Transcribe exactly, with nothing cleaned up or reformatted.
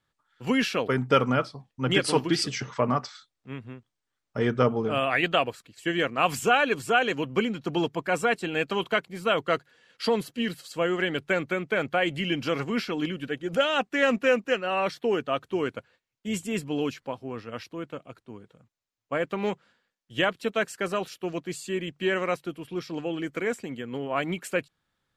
Вышел. По интернету. На пятьсот тысяч фанатов. Угу. эй и дабл ю. А, эй и дабл-овский, все верно. А в зале, в зале, вот, блин, это было показательно. Это вот как, не знаю, как Шон Спирс в свое время Ten Ten Ten, Тай Диллинджер вышел, и люди такие, да, Ten Ten Ten, а что это, а кто это? И здесь было очень похоже. А что это, а кто это? Поэтому я бы тебе так сказал, что вот из серии первый раз ты это услышал в All Elite Wrestling, ну, они, кстати,